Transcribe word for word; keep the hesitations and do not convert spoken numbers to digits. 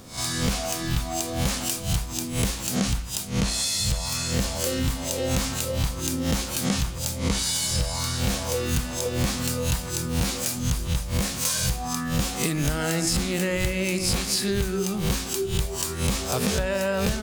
In nineteen eighty-two, I fell